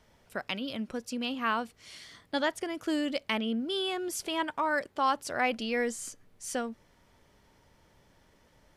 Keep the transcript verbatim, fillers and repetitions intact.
for any inputs you may have. Now that's going to include any memes, fan art, thoughts, or ideas. So